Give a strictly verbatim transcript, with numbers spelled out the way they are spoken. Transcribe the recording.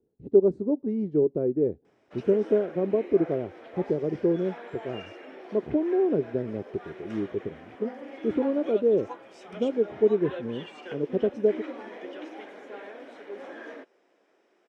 人がすごくいい状態で、めちゃめちゃ頑張ってるから価値上がりそうねとか、まあ、こんなような時代になってくるということなんですね。で、その中で、なぜここでですね、あの形だけ